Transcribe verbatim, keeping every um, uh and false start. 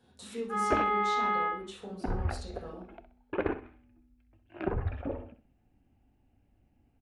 to feel the secret shadow which forms an obstacle.